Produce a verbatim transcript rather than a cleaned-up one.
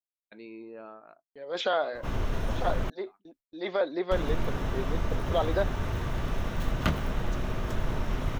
يعني يا باشا يا باشا لي ليفا ليفا اللي أنت اللي أنت بتقول عليه ده